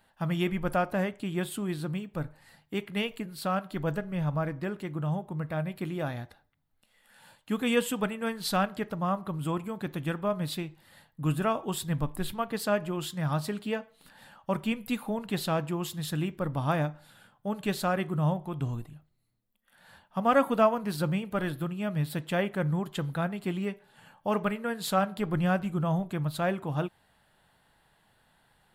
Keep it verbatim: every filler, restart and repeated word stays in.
ہمیں یہ بھی بتاتا ہے کہ یسوع اس زمین پر ایک نیک انسان کے بدن میں ہمارے دل کے گناہوں کو مٹانے کے لیے آیا تھا۔ کیونکہ یسوع بنی نوع انسان کے تمام کمزوریوں کے تجربہ میں سے گزرا، اس نے بپتسمہ کے ساتھ جو اس نے حاصل کیا اور قیمتی خون کے ساتھ جو اس نے صلیب پر بہایا، ان کے سارے گناہوں کو دھو دیا۔ ہمارا خداوند اس زمین پر اس دنیا میں سچائی کا نور چمکانے کے لیے اور بنی نوع انسان کے بنیادی گناہوں کے مسائل کو حل